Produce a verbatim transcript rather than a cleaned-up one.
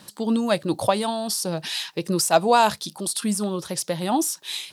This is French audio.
pour nous, avec nos croyances, avec nos savoirs qui construisons notre expérience.